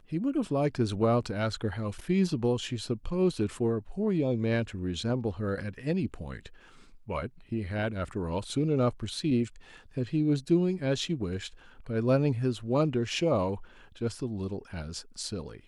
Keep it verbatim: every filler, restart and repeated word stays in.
He would have liked as well to ask her how feasible she supposed it for a poor young man to resemble her at any point, but he had, after all, soon enough perceived that he was doing as she wished by letting his wonder show just a little as silly.